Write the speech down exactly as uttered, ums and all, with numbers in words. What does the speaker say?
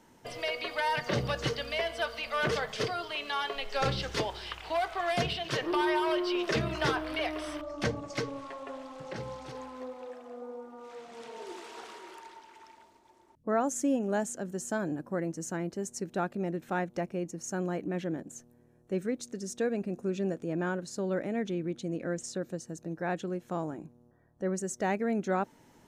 This may be radical, but the demands of the earth are truly non-negotiable. Corporations and biology do not mix. We're all seeing less of the sun, according to scientists who've documented five decades of sunlight measurements. They've reached the disturbing conclusion that the amount of solar energy reaching the Earth's surface has been gradually falling. There was a staggering drop